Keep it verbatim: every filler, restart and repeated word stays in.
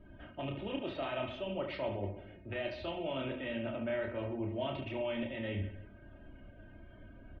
On the political side, I'm somewhat troubled that someone in America who would want to join in a